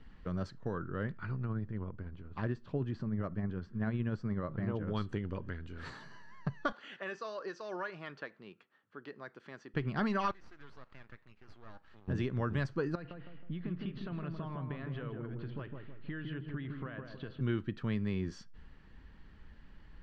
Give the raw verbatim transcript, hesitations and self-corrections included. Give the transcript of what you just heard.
And that's a chord, right? I don't know anything about banjos. I just told you something about banjos. Now you know something about banjos. I know one thing about banjos. And it's all it's all right hand technique for getting like the fancy picking. I mean, obviously there's left hand technique as well as you get more advanced. But like you can teach someone a song on banjo with just like, here's your three frets, just move between these.